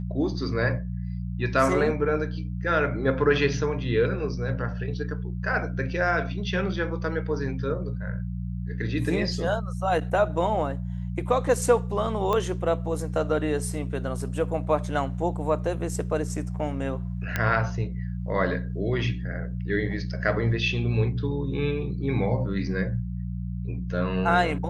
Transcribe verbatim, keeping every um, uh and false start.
custos, né? E eu tava Sim. lembrando aqui, cara, minha projeção de anos, né, pra frente, daqui a pouco. Cara, daqui a vinte anos já vou estar me aposentando, cara. Acredita nisso? vinte anos? Ai, tá bom, ai. E qual que é seu plano hoje para aposentadoria, assim, Pedrão? Você podia compartilhar um pouco? Vou até ver se é parecido com o meu. Ah, sim. Olha, hoje, cara, eu invisto, acabo investindo muito em imóveis, né? Então, Ah, em